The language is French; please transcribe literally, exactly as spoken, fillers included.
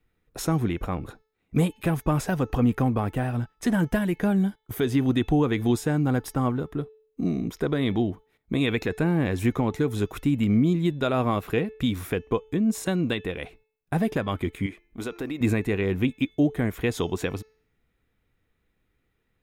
sans vous les prendre. Mais quand vous pensez à votre premier compte bancaire, tu sais, dans le temps à l'école, là, vous faisiez vos dépôts avec vos scènes dans la petite enveloppe. Là. Hum, c'était bien beau. Mais avec le temps, à ce vieux compte-là vous a coûté des milliers de dollars en frais, puis vous ne faites pas une scène d'intérêt. Avec la Banque Q, vous obtenez des intérêts élevés et aucun frais sur vos services.